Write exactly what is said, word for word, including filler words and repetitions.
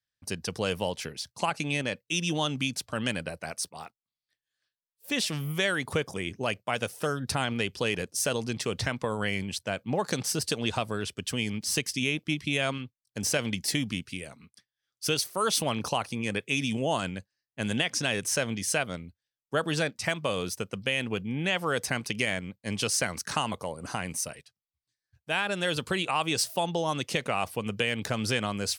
to, to play Vultures, clocking in at eighty-one beats per minute at that spot. Fish very quickly, like by the third time they played it, settled into a tempo range that more consistently hovers between sixty-eight B P M and seventy-two B P M. So this first one clocking in at eighty-one and the next night at seventy-seven represent tempos that the band would never attempt again and just sounds comical in hindsight. That and there's a pretty obvious fumble on the kickoff when the band comes in on this